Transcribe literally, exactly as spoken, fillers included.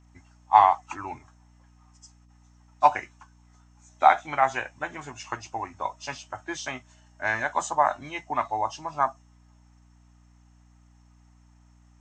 a lun. Ok. W takim razie będziemy sobie przechodzić powoli do części praktycznej. Jako osoba nie kuna poła, czy można